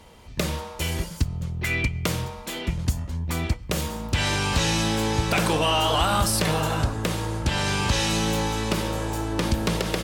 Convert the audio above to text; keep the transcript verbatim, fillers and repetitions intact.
Taková láska